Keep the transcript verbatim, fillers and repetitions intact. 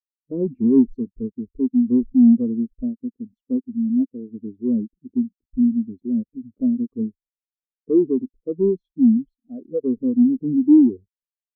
Large rates of poker, taking both hands out of his pocket and striking the knuckles of his right against the palm of his left emphatically. Those are the cleverest schemes I ever had anything to do with.